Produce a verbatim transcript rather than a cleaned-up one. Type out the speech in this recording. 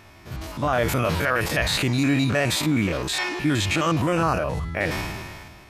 Live from the Veritex Community Bank Studios, here's John Granado and